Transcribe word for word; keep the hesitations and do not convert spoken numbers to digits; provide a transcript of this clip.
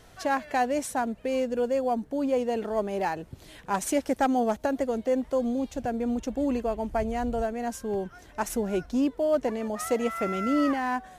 Chasca, de San Pedro, de Huampulla y del Romeral. Así es que estamos bastante contentos, mucho también mucho público acompañando también a, su, a sus equipos, tenemos series femeninas,